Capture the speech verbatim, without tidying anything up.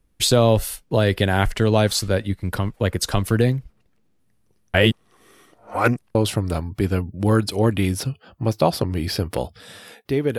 yourself like an afterlife so that you can come like it's comforting. I one flows from them, be the words or deeds, must also be simple. David,